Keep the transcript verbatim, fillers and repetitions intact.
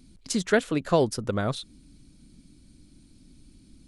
"It is dreadfully cold," said the Mouse.